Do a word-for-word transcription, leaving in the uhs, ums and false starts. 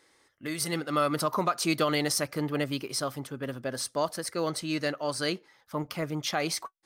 Losing him at the moment. I'll come back to you, Donny, in a second, whenever you get yourself into a bit of a better spot. Let's go on to you then, Ozzy, from Kevin Chase.